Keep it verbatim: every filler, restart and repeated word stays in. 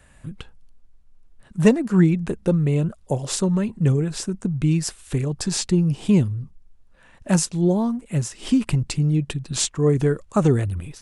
then agreed that the man also might notice that the bees failed to sting him as long as he continued to destroy their other enemies.